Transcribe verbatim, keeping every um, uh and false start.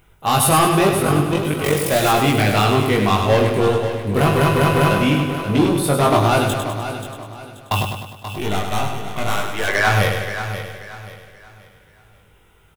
आसाम में ब्रह्मपुत्र के सैलाबी मैदानों के माहौल को ब्रह्मपुत्री नीम सदाबहार इलाका करार दिया गया है।